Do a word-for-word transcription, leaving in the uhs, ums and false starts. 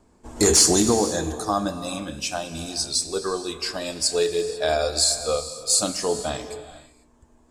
Its legal and common name in Chinese is literally translated as the "central bank".